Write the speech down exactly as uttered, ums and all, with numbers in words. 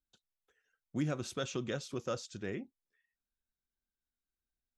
We have a special guest with us today.